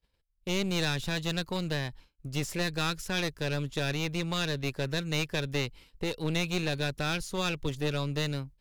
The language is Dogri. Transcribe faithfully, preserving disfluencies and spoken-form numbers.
एह् निराशाजनक होंदा ऐ जिसलै गाह्क साढ़े कर्मचारियें दी म्हारत दी कदर नेईं करदे ते उ'नें गी लगातार सोआल पुछदे रौंह्दे न।